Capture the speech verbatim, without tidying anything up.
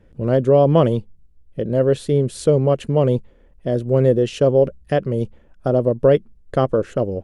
When I draw money, it never seems so much money as when it is shoveled at me out of a bright copper shovel.